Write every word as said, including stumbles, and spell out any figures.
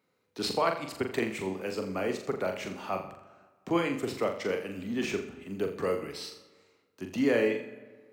Despite its potential as a maize production hub, poor infrastructure and leadership hinder progress. The D A